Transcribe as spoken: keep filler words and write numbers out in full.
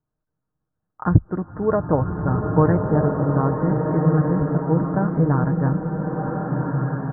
Ha struttura tosta, orecchie arrotondate ed una testa corta e larga.